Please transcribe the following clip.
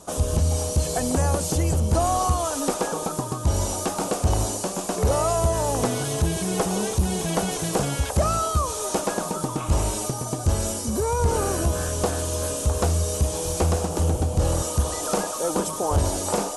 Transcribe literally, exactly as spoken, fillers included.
and now she's gone, gone, gone, gone. At which point